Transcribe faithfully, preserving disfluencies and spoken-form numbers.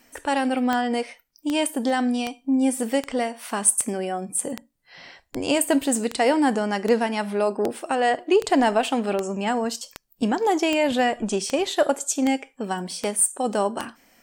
paranormalnych jest dla mnie niezwykle fascynujący. Nie jestem przyzwyczajona do nagrywania vlogów, ale liczę na Waszą wyrozumiałość i mam nadzieję, że dzisiejszy odcinek Wam się spodoba.